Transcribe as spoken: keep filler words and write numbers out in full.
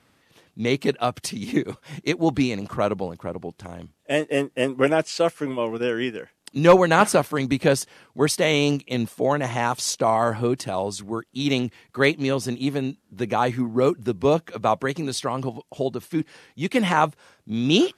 Make it up to you. It will be an incredible, incredible time. And and, and we're not suffering while we're there either. No, we're not suffering because we're staying in four and a half star hotels. We're eating great meals. And even the guy who wrote the book about breaking the stronghold of food, you can have meat